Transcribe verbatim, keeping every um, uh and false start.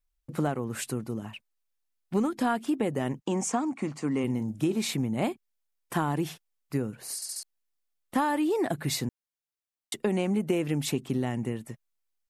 yapılar oluşturdular. Bunu takip eden insan kültürlerinin gelişimine tarih diyoruz. Tarihin akışını önemli devrim şekillendirdi.